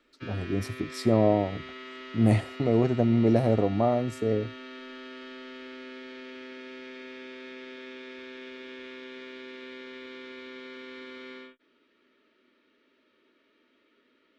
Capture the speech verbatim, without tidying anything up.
las de ciencia ficción, me, me gusta también ver las de romance.